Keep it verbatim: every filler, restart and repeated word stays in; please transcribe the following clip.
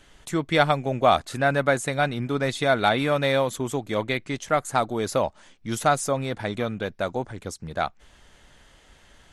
에티오피아 항공과 지난해 발생한 인도네시아 라이언에어 소속 여객기 추락 사고에서 유사성이 발견됐다고 밝혔습니다.